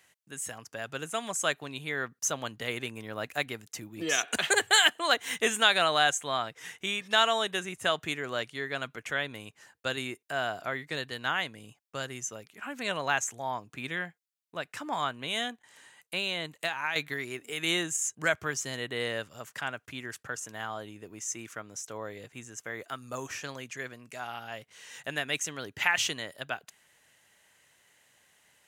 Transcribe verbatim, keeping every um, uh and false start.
this sounds bad, but it's almost like when you hear someone dating and you're like, I give it two weeks. Yeah. Like, it's not going to last long. He not only does he tell Peter, like, you're going to betray me, but he, uh, or you're going to deny me, but he's like, you're not even going to last long, Peter. Like, come on, man. And I agree. It, it is representative of kind of Peter's personality that we see from the story. If he's this very emotionally driven guy, and that makes him really passionate about